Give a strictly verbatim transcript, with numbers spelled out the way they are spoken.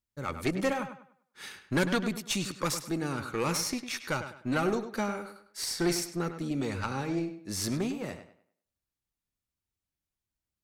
teda vidra, na dobytčích pastvinách lasička, na lukách s listnatými háji zmije.